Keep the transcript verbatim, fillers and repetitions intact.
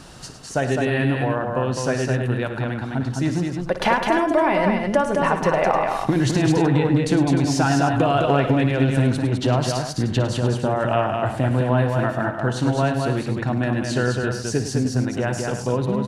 sighted in or bows sighted in for the upcoming hunting season. But Captain O'Brien doesn't have today off. We understand what we're getting into when we sign up, but like many other things, we adjust. We adjust with our, uh, our family life and our, our personal life so we can come in and serve the citizens and the guests of Bozeman.